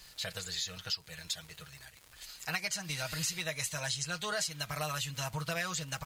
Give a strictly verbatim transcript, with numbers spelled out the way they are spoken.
certes decisions que superen l'àmbit ordinari. En aquest sentit, al principi d'aquesta legislatura, si hem de parlar de la Junta de Portaveus, hem de